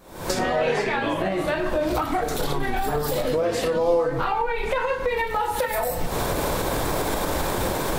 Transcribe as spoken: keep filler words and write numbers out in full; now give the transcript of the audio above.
Bless the Lord. I went God did it myself.